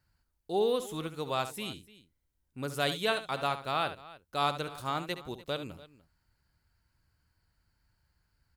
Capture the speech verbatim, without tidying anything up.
ओह् सुर्गबासी मज़ाहिया अदाकार कादर खान दे पुत्तर न।